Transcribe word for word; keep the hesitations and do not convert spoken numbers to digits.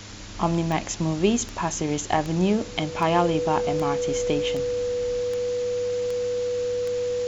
Omnimax Movies, Pasir Ris Avenue and Paya Lebar M R T Station.